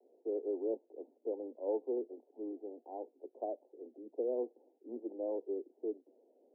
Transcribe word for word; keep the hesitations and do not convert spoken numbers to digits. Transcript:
there's a risk of spilling over and smoothing out the cuts and details, even though it should